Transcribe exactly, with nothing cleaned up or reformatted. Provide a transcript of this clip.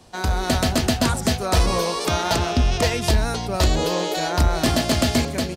Rasga tua roupa, beijando tua boca.